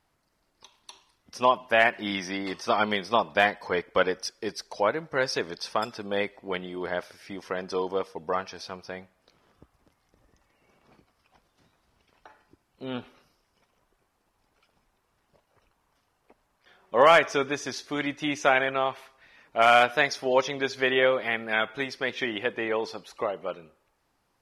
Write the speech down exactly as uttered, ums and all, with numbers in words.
It's not that easy. It's not, I mean, it's not that quick, but it's it's quite impressive. It's fun to make when you have a few friends over for brunch or something. Mm. All right, so this is Foodie T signing off. Uh, thanks for watching this video, and uh, please make sure you hit the old subscribe button.